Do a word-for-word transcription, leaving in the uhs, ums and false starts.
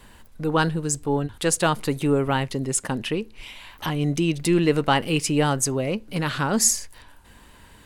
the one who was born just after you arrived in this country. I indeed do live about eighty yards away in a house.